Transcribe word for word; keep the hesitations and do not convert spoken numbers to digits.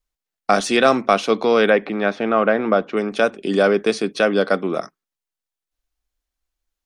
Hasieran pasoko eraikina zena orain batzuentzat hilabete-etxea bilakatu da.